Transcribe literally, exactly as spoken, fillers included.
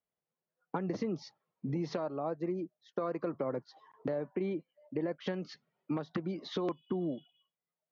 And since these are largely historical products, their pre-delections must be so too.